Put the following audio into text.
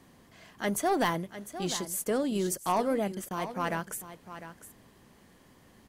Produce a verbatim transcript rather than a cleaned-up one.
Until then, Until you then, should still use all rodenticide products. products.